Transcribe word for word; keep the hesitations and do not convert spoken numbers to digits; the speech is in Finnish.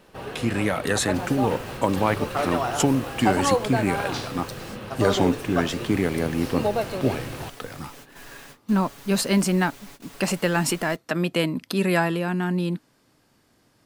Kirja ja sen tulo on vaikuttanut sun työsi kirjailijana ja sun työsi Kirjailijaliiton puheenjohtajana. No jos ensinnä käsitellään sitä, että miten kirjailijana, niin